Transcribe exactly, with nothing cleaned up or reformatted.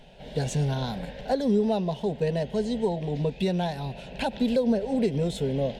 ပြန်စဉ်းစားရမယ်အဲ့လိုမျိုးမှမဟုတ်ဘဲနဲ့ဖွဲ့စည်းပုံကိုမပြင်နိုင်အောင်ထပ်ပြီးလုပ်မဲ့ဥပဒေမျိုးဆိုရင်တော့